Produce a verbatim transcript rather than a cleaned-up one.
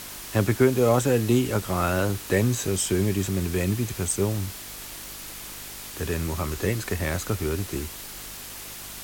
Han begyndte også at le og græde, danse og synge ligesom en vanvittig person. Da den muhammedanske hersker hørte det,